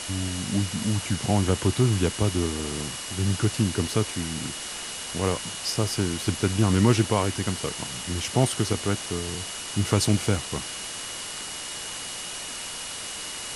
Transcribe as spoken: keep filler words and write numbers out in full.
Ou, ou, ou tu prends une vapoteuse où il n'y a pas de, de nicotine, comme ça tu... Voilà, ça c'est c'est peut-être bien, mais moi j'ai pas arrêté comme ça, quoi. Mais je pense que ça peut être euh, une façon de faire, quoi.